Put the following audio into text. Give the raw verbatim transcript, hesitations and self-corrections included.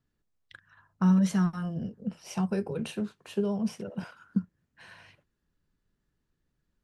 啊，我想想回国吃吃东西了。